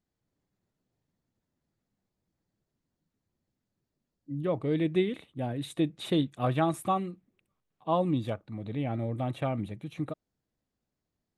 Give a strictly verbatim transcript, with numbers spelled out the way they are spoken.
Yok öyle değil. Ya işte şey ajanstan almayacaktı modeli. Yani oradan çağırmayacaktı. Çünkü